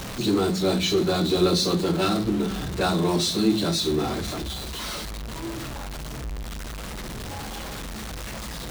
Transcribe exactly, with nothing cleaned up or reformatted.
که مطرح شد در جلسات قبل در راستای کسب معرفت.